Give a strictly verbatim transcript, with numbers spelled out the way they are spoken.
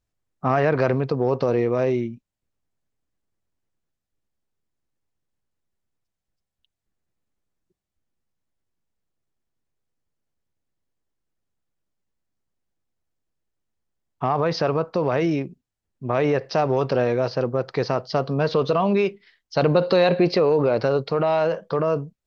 हाँ यार, गर्मी तो बहुत हो रही है भाई। हाँ भाई, शरबत तो भाई भाई अच्छा बहुत रहेगा। शरबत के साथ साथ मैं सोच रहा हूँ कि शरबत तो यार पीछे हो गया था, तो थोड़ा थोड़ा